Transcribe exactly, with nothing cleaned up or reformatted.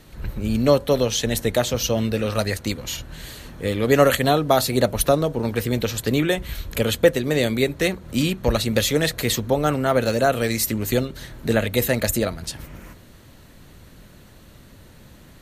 y no todos en este caso son de los radiactivos. El gobierno regional va a seguir apostando por un crecimiento sostenible que respete el medio ambiente y por las inversiones que supongan una verdadera redistribución de la riqueza en Castilla-La Mancha.